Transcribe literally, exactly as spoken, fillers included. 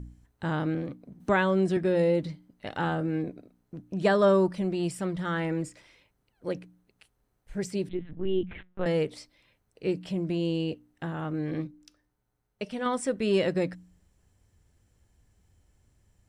Um, browns are good. Um, yellow can be sometimes like perceived as weak, but it can be, um, it can also be a good